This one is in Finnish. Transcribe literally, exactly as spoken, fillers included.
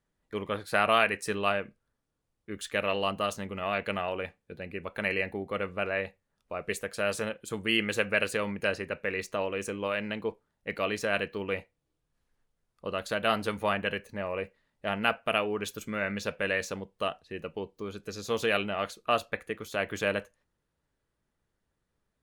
julkaisitko sä raidit sillain yksi kerrallaan taas niin kuin ne aikana oli, jotenkin vaikka neljän kuukauden välein, vai pistätkö sä sen sun viimeisen version, mitä siitä pelistä oli silloin ennen kuin eka lisääri tuli? Otatko sä Dungeon Finderit? Ne oli ihan näppärä uudistus myöhemmissä peleissä, mutta siitä puuttuu sitten se sosiaalinen aspekti, kun sä kyselet